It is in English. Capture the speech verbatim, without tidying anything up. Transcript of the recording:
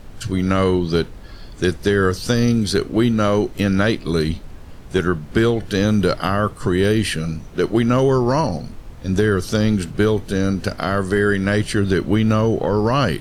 We know that that there are things that we know innately that are built into our creation that we know are wrong. And there are things built into our very nature that we know are right.